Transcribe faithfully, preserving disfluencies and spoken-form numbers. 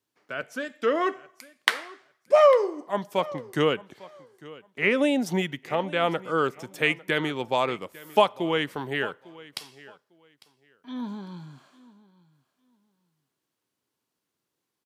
That's it, dude. That's it, dude. Woo! I'm fucking good. I'm fucking good. Aliens need to come Aliens down to Earth to, to take Demi Lovato the fuck away from here.